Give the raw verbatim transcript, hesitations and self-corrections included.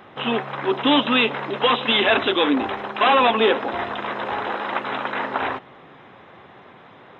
su u Tuzli u Bosni i Hercegovini. Hvala vam lijepo.